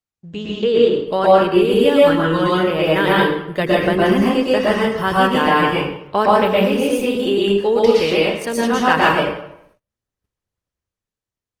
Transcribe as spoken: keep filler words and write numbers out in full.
BA और बेरिया Manmohan airline गठबंधन के तहत भागीदार हैं और पहले से ही एक कोड शेयर समझौता है।